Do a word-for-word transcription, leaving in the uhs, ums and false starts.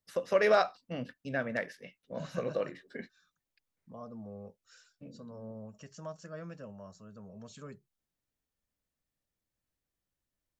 そ, それは、うん、否めないですね。もうその通りです。まあでも、うん、その結末が読めても、まあそれでも面白い。